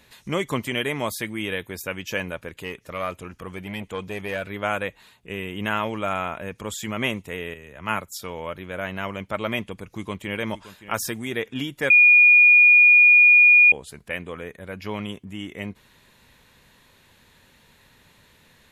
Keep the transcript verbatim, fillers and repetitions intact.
Noi continueremo a seguire questa vicenda perché tra l'altro il provvedimento deve arrivare eh, in aula eh, prossimamente, a marzo arriverà in aula in Parlamento, per cui continueremo a seguire l'iter sentendo le ragioni di